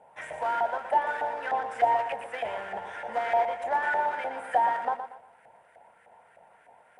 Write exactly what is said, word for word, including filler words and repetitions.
Swallow down your jacket sin, let it drown inside my